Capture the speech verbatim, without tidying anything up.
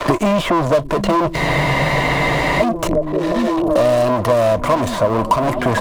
the issues that pertain, and uh, promise I will connect with